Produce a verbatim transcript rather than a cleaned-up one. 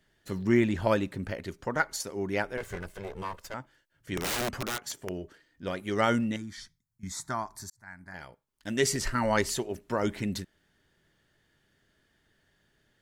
for really highly competitive products that are already out there for an affiliate marketer, for your own products, for like your own niche, you start to stand out. And this is how I sort of broke into